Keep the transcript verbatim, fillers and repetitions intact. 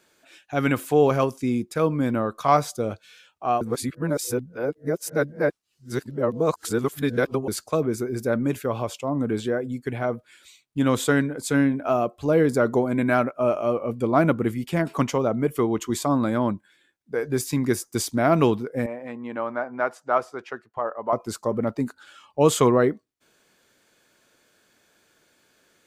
having a full, healthy Tillman or Costa. Uh, what Brenda said, that, that's that that this club is is that midfield, how strong it is. Yeah, you could have, you know, certain certain uh, players that go in and out uh, of the lineup, but if you can't control that midfield, which we saw in Leon, th- this team gets dismantled, and, and you know, and, that, and that's that's the tricky part about this club. And I think also, right,